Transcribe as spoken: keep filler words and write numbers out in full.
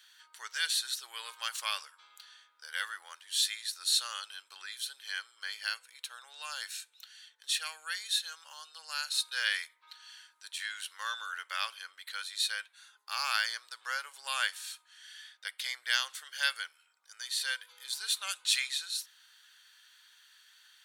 For this is the will of my Father, that everyone who sees the Son and believes in him may have eternal life, and shall raise him on the last day. The Jews murmured about him because he said, I am the bread of life that came down from heaven. And they said, Is this not Jesus,